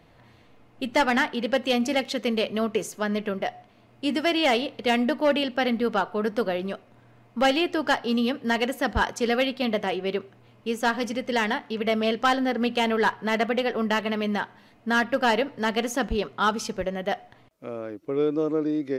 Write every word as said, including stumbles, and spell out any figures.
ഇത്തവണ ഇരുപത്തിയഞ്ച് ലക്ഷത്തിന്റെ നോട്ടീസ് വന്നിട്ടുണ്ട്. ഇതുവരെയായി രണ്ടു കോടിയിൽ പരം രൂപ കൊടുത്തു കഴിഞ്ഞു. വലിയ തുക ഇനിയും നഗരസഭ ചിലവഴിക്കേണ്ടതായി വരും. ഈ സാഹചര്യത്തിലാണ് ഇവിടെ മേൽപ്പാലം നിർമ്മിക്കാനുള്ള നടപടികൾ ഉണ്ടാകണമെന്ന് നാട്ടുകാരും നഗരസഭയും ആവശ്യപ്പെടുന്നത്. ഇപ്പോഴെന്ന് പറഞ്ഞാൽ ഈ